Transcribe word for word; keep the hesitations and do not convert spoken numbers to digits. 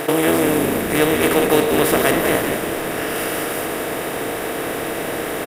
kung yung, yung ikukuto mo sa kanya.